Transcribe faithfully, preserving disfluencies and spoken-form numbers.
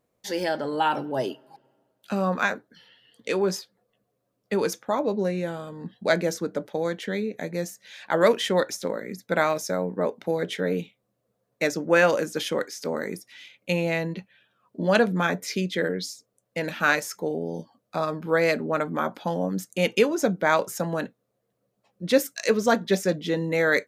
Actually held a lot of weight. Um, I it was it was probably, um, well, I guess with the poetry, I guess I wrote short stories, but I also wrote poetry as well as the short stories. And one of my teachers in high school um, read one of my poems, and it was about someone just, it was like just a generic